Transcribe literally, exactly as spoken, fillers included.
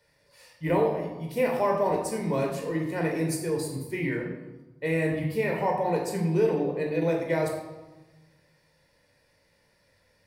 You don't, you can't harp on it too much, or you kind of instill some fear, and you can't harp on it too little and, and let the guys